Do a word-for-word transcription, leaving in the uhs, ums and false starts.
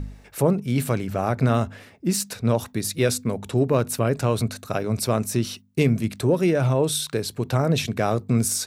Von Evali Wagner ist noch bis ersten Oktober zweitausenddreiundzwanzig im Viktoriahaus des Botanischen Gartens